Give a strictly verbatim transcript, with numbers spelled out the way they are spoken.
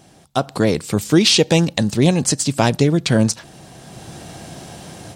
Upgrade for free shipping and three sixty-five day returns.